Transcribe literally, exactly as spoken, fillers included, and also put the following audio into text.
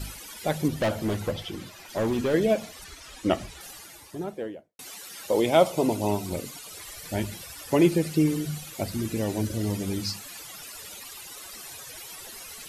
That comes back to my question. Are we there yet? No, we're not there yet. But we have come a long way, right? twenty fifteen, that's when we did our one point oh release.